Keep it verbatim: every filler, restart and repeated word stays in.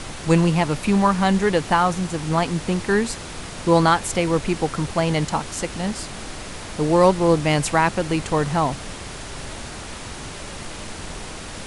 When we have a few more hundred of thousands of enlightened thinkers who will not stay where people complain and talk sickness, the world will advance rapidly toward health.